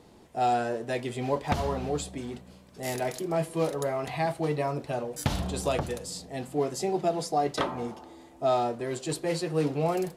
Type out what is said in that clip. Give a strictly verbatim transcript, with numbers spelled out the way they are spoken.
Uh, that gives you more power and more speed. And I keep my foot around halfway down the pedal, just like this. And for the single pedal slide technique, uh, there's just basically one